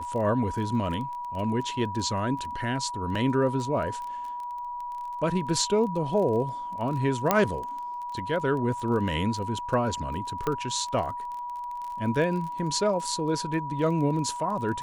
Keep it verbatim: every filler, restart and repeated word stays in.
farm with his money, on which he had designed to pass the remainder of his life, but he bestowed the whole on his rival, together with the remains of his prize money to purchase stock, and then himself solicited the young woman's father to